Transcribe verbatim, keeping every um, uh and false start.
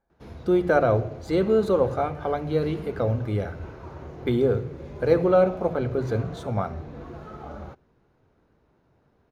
टुइटाराव जेबो जर'खा फालांगियारि एकाउन्ट गैया। बेयो रेगुलार प्रफाइलफोरजों समान।